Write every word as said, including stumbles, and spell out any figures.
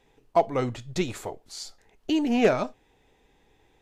upload defaults. In here,